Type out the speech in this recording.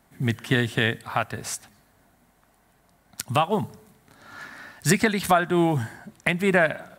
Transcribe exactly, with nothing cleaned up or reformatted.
mit Kirche hattest. Warum? Sicherlich, weil du entweder